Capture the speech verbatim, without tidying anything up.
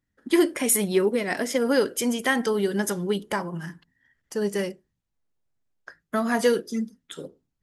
就会开始油回来，而且会有煎鸡蛋都有那种味道嘛，对不对？然后他就这样做。